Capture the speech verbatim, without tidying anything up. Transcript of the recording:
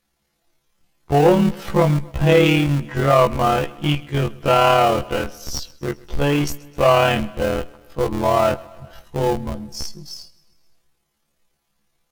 Born from Pain drummer Igor Valdez replaced Weinberg for live performances.